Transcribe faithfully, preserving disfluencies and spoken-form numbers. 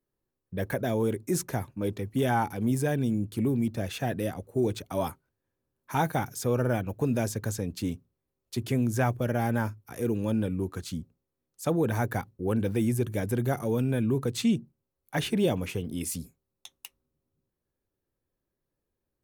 da kaɗawar iska mai tafiya a mizanin kilomita sha ɗaya a kowace awa. Haka sauran ranakun za su kasance cikin zafin rana a irin wannan lokaci. Saboda haka wanda zai yi zirga-zirga a wannan lokaci a shirya ma shan A C.